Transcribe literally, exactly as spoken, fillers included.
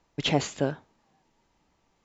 Chester